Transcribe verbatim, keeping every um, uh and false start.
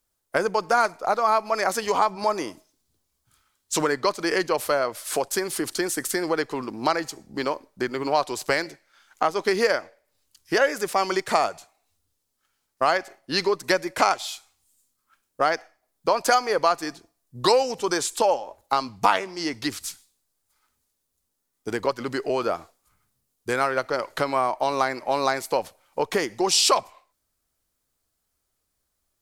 I said, but Dad, I don't have money. I said, you have money. So when they got to the age of uh, fourteen, fifteen, sixteen, where they could manage, you know, they didn't know how to spend, I said, okay, here. Here is the family card, right? You go to get the cash, right? Don't tell me about it. Go to the store and buy me a gift. Then they got a little bit older. They now come uh, online, online stuff. Okay, go shop.